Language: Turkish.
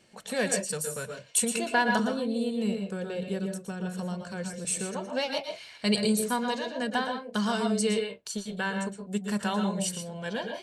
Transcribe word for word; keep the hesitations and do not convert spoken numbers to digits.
Korkutuyor açıkçası. Çünkü ben daha yeni yeni böyle yaratıklarla falan karşılaşıyorum ve hani insanların neden daha önceki ben çok dikkate almamıştım onları.